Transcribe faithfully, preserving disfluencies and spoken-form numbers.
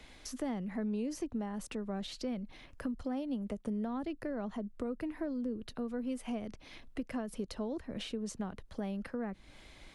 Then her music master rushed in, complaining that the naughty girl had broken her lute over his head because he told her she was not playing correct.